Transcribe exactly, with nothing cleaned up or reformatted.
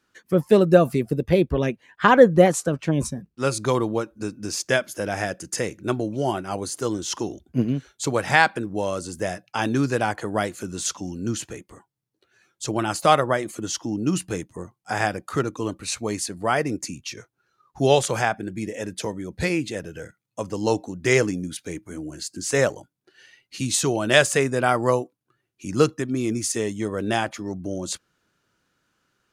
for Philadelphia, for the paper? Like, how did that stuff transcend? Let's go to what the, the steps that I had to take. Number one, I was still in school. Mm-hmm. So what happened was is that I knew that I could write for the school newspaper. So when I started writing for the school newspaper, I had a critical and persuasive writing teacher who also happened to be the editorial page editor of the local daily newspaper in Winston-Salem. He saw an essay that I wrote. He looked at me and he said, "You're a natural born."